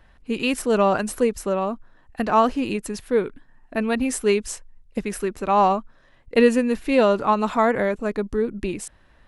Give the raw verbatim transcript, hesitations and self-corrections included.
He eats little and sleeps little, and all he eats is fruit. And when he sleeps, if he sleeps at all, it is in the field on the hard earth like a brute beast.